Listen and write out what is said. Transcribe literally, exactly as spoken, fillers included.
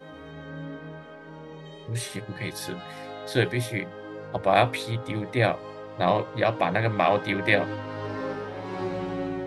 不行，不可以吃，所以必须我把它皮丢掉，然后也要把那个毛丢掉。